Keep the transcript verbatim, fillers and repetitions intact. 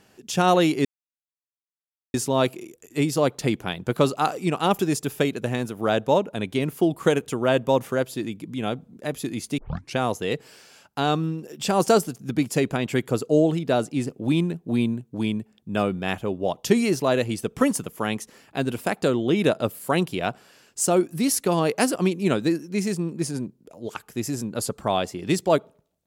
Charlie is, is like, he's like T-Pain because, uh, you know, after this defeat at the hands of Radbod, and again, full credit to Radbod for absolutely, you know, absolutely sticking Charles there. Um, Charles does the, the big T-Pain trick because all he does is win, win, win, no matter what. Two years later, he's the Prince of the Franks and the de facto leader of Francia. So this guy, as I mean, you know, this, this isn't this isn't luck. This isn't a surprise here. This bloke